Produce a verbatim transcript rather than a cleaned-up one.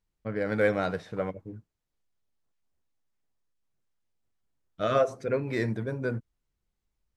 ما بيعملوا ايه معلش لما أقول؟ اه سترونج اندبندنت.